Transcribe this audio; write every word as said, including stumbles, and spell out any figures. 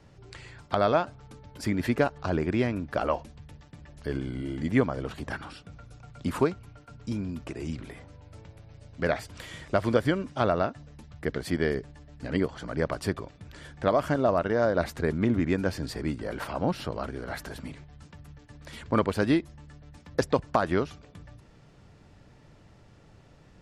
Alalá significa alegría en caló, el idioma de los gitanos. Y fue increíble. Verás, la Fundación Alalá, que preside mi amigo José María Pacheco, trabaja en la barriada de las tres mil viviendas en Sevilla, el famoso barrio de las tres mil. Bueno, pues allí, estos payos